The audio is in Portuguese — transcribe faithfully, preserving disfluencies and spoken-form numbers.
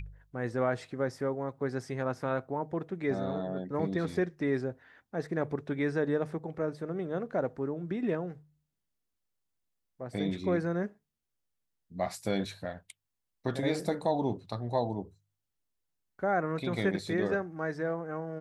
Mas eu acho que vai ser alguma coisa assim relacionada com a portuguesa. Não, Ah, não tenho entendi. certeza. Mas que na portuguesa ali ela foi comprada, se eu não me engano, cara, por um bilhão. Bastante Entendi. coisa, né? Bastante, cara. Portuguesa É, tá em qual grupo? Tá com qual grupo? cara, eu não Quem tenho que é certeza, investidor? mas é, um- é um